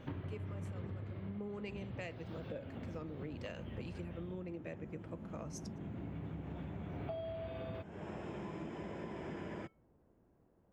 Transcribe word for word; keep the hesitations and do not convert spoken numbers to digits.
give myself like a morning in bed with my book because I'm a reader, but you can have a morning in bed with your podcast.